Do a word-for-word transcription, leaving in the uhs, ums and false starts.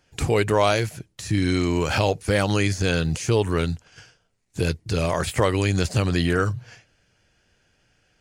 toy drive to help families and children that uh, are struggling this time of the year.